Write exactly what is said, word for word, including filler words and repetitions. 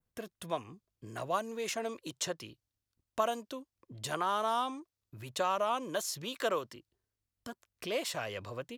कर्तृत्वं नवान्वेषणम् इच्छति, परन्तु जनानां विचारान् न स्वीकरोति, तत् क्लेशाय भवति।